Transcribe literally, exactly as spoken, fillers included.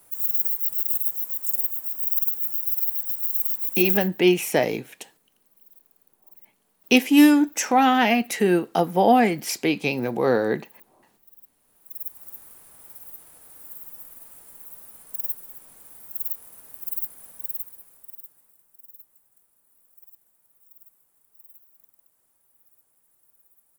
even be saved. If you try to avoid speaking the word,